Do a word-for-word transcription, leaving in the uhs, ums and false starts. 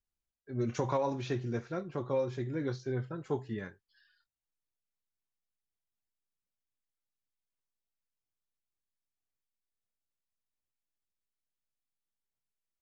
Böyle çok havalı bir şekilde falan, çok havalı bir şekilde gösteriyor falan. Çok iyi yani.